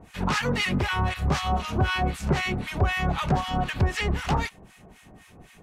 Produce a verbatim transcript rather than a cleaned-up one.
I think I follow lights, take me where I wanna visit.